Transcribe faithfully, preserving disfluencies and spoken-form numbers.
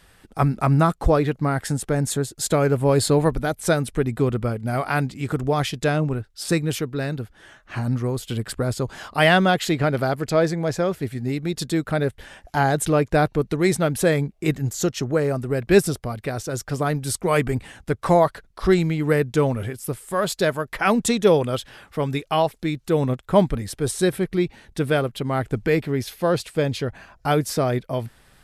I'm I'm not quite at Marks and Spencer's style of voiceover, but that sounds pretty good about now. And you could wash it down with a signature blend of hand-roasted espresso. I am actually kind of advertising myself if you need me to do kind of ads like that. But the reason I'm saying it in such a way on the Red Business Podcast is because I'm describing the Cork Creamy Red Donut. It's the first ever county donut from the Offbeat Donut Company, specifically developed to mark the bakery's first venture outside of